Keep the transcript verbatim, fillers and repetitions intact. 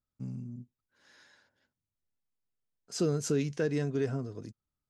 うん。そう、そう、イタリアングレーハウンドのこと